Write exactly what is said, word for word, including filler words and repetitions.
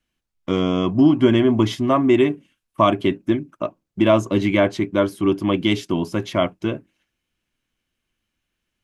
Ee, Bu dönemin başından beri fark ettim. Biraz acı gerçekler suratıma geç de olsa çarptı.